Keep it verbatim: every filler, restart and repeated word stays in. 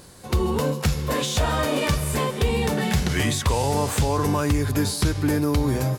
Пишається вільний. Військова форма їх дисциплінує.